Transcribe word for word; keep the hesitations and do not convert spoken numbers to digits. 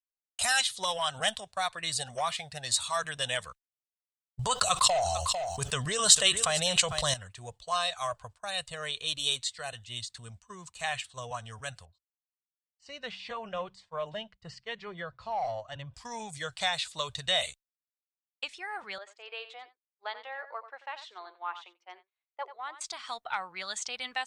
Cash flow on rental properties in Washington is harder than ever. Book a call, a call with the Real Estate, the Real Financial Estate Planner to apply our proprietary eighty-eight strategies to improve cash flow on your rentals. See the show notes for a link to schedule your call and improve your cash flow today. If you're a real estate agent, lender, or professional in Washington that wants to help our real estate investors